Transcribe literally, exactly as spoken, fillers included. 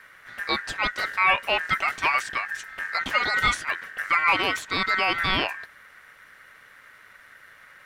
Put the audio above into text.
twenty-four of the contestants, including this one, now standing on the